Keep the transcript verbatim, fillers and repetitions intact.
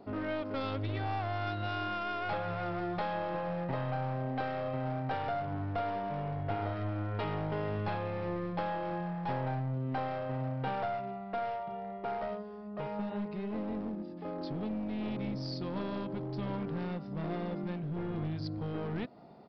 proof of your love. If I give to a needy soul but don't have love, then who is poor?